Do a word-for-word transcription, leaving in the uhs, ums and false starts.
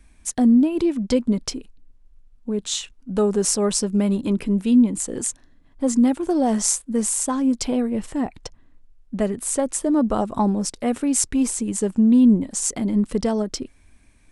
a native dignity, which, though the source of many inconveniences, has nevertheless this salutary effect, that it sets them above almost every species of meanness and infidelity.